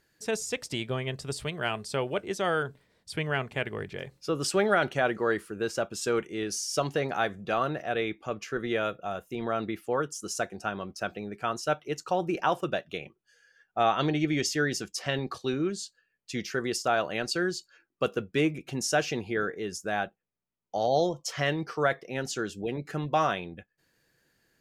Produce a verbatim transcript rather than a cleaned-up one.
It says sixty going into the swing round. So what is our swing round category, Jay? So the swing round category for this episode is something I've done at a pub trivia uh, theme round before. It's the second time I'm attempting the concept. It's called the alphabet game. Uh, I'm going to give you a series of ten clues to trivia style answers. But the big concession here is that all ten correct answers, when combined,